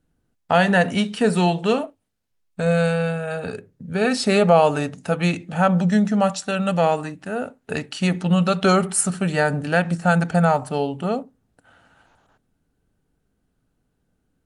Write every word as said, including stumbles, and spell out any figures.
Aynen ilk kez oldu. Ee, ve şeye bağlıydı. Tabii hem bugünkü maçlarına bağlıydı e, ki bunu da dört sıfır yendiler. Bir tane de penaltı oldu.